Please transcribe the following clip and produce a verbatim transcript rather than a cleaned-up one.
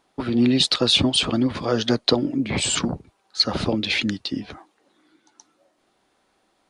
On trouve une illustration sur un ouvrage datant du sous sa forme définitive.